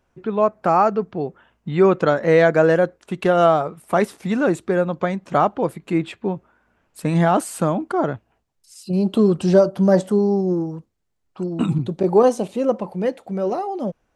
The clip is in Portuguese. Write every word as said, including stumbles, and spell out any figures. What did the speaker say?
Lotado, pô. E outra, é, a galera fica, faz fila esperando pra entrar, pô. Fiquei, tipo, sem reação, cara. Sim, tu, tu já, tu, mas tu, tu, tu pegou essa fila pra comer? Tu comeu lá ou não?